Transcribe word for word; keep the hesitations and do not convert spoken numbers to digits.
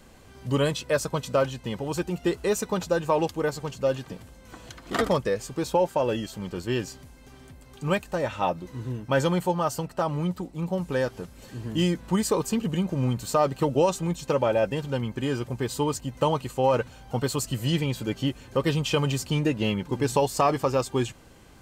durante essa quantidade de tempo, ou você tem que ter essa quantidade de valor por essa quantidade de tempo. O que que acontece? O pessoal fala isso muitas vezes, não é que está errado, uhum. mas é uma informação que está muito incompleta. Uhum. E por isso eu sempre brinco muito, sabe? Que eu gosto muito de trabalhar dentro da minha empresa com pessoas que estão aqui fora, com pessoas que vivem isso daqui. É o que a gente chama de skin in the game, porque o pessoal sabe fazer as coisas